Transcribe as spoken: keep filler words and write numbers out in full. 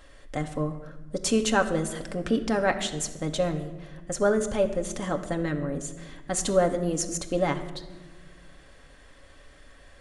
Therefore, the two travellers had complete directions for their journey, as well as papers to help their memories as to where the news was to be left.